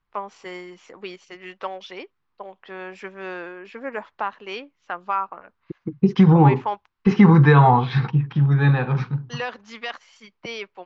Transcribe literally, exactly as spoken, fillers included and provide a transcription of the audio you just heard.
Bon, c'est, c'est- oui, c'est du danger. Donc, euh, je veux, je veux leur parler, savoir euh, Qu'est-ce qui comment ils vous, font qu'est-ce qui vous dérange? Qu'est-ce qui vous énerve? leur diversité.